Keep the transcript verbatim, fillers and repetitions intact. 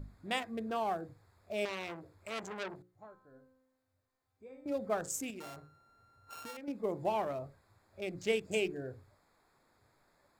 Matt Menard and Angelo Parker, Daniel Garcia, Sammy Guevara, and Jake Hager